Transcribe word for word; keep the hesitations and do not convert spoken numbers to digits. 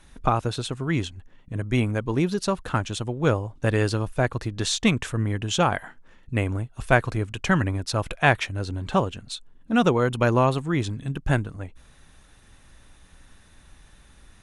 hypothesis of reason in a being that believes itself conscious of a will, that is, of a faculty distinct from mere desire, namely, a faculty of determining itself to action as an intelligence, in other words, by laws of reason independently.